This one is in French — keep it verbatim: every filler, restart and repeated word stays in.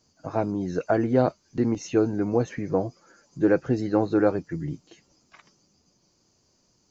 Ramiz Alia démissionne le mois suivant de la présidence de la République.